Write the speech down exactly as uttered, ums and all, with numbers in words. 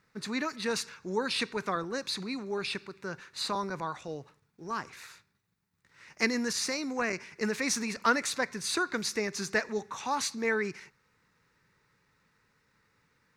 And so we don't just worship with our lips, we worship with the song of our whole life. And in the same way, in the face of these unexpected circumstances that will cost Mary